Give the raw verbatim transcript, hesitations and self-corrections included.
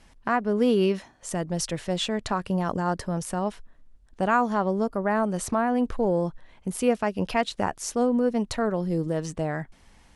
"I believe," said Mister Fisher, talking out loud to himself, "that I'll have a look around the Smiling Pool and see if I can catch that slow-moving turtle who lives there."